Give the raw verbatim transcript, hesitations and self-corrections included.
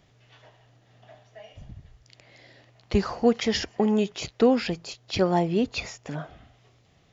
ты хочешь уничтожить человечество